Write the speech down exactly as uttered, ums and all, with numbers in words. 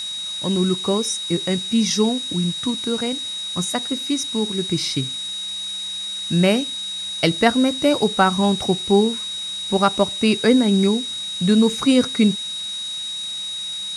en holocauste et un pigeon ou une tourterelle en sacrifice pour le péché. Mais elle permettait aux parents trop pauvres pour apporter un agneau de n'offrir qu'une